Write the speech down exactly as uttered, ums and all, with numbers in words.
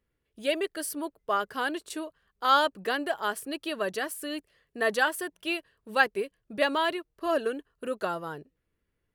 ییٚمہِ قٕسمُک پاخانہٕ چھُ آب گنٛدٕ آسنہٕ کہِ وجہہ سۭتۍ نجاست کہِ وتہِ بٮ۪مارِ پھٔہلُن رُکاوان۔